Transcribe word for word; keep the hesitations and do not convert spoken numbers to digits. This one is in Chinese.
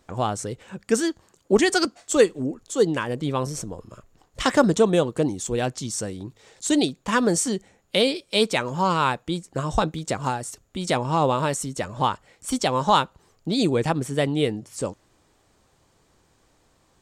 话的声音。可是我觉得这个最无最难的地方是什么吗？他根本就没有跟你说要记声音，所以你他们是 A A 讲话 B， 然后换 B 讲话 ，B 讲话完换 C 讲话 ，C 讲完话，你以为他们是在念这种